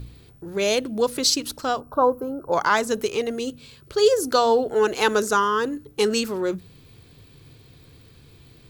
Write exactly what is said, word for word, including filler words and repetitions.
Red Wolf in Sheep's Clothing or Eyes of the Enemy, please go on Amazon and leave a review.